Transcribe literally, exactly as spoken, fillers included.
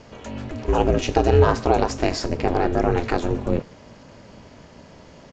Ma la velocità del nastro è la stessa che avrebbero nel caso in cui